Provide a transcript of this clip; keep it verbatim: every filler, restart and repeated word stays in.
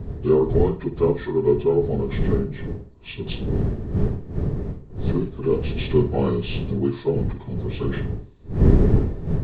They are going to capture the telephone exchange since three cadets stood by us and we fell into conversation.